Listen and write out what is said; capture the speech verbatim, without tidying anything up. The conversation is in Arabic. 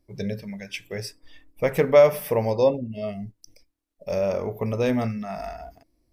ودنيتهم ما كانتش كويسه. فاكر بقى في رمضان، آه، آه، وكنا دايما